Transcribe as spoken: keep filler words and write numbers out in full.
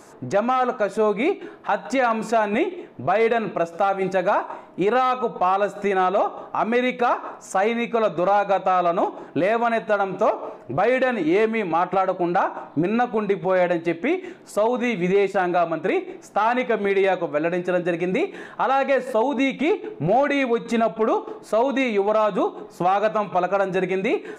జమాల్ ఖషోగి హత్య అంశాన్ని Biden ప్రస్తావించగా Iraq పాలస్తీనాలో America సైనికుల దురాగతాలను లేవనెత్తడంతో బైడెన్ ఏమీ మాట్లాడకుండా మిన్నకుండిపోయాడని చెప్పి సౌదీ విదేశాంగ మంత్రి స్థానిక మీడియాకు వెల్లడించడం జరిగింది. అలాగే సౌదీకి మోడీ వచ్చినప్పుడు సౌదీ యువరాజు స్వాగతం పలకడం జరిగింది.